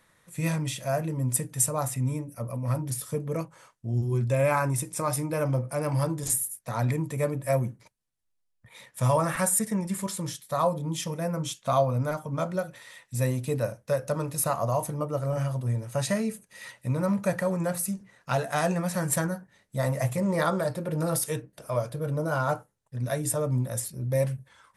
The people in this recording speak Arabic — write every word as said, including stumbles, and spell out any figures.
فيها مش اقل من ست سبع سنين ابقى مهندس خبره. وده يعني ست سبع سنين ده لما ابقى انا مهندس اتعلمت جامد قوي. فهو انا حسيت ان دي فرصه مش تتعوض، ان دي شغلانه مش تتعوض، ان انا اخد مبلغ زي كده تمن تسع اضعاف المبلغ اللي انا هاخده هنا. فشايف ان انا ممكن اكون نفسي على الاقل مثلا سنه، يعني اكني يا عم اعتبر ان انا سقطت او اعتبر ان انا قعدت لاي سبب من الاسباب،